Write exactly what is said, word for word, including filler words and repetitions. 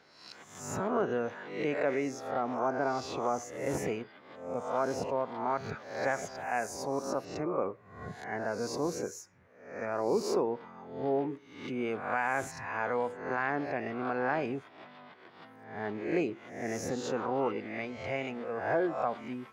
Some other takeaways from Vandana Shiva's essay, the forests are not just as source of timber and other sources. They are also home to a vast array of plant and animal life and play an essential role in maintaining the health of the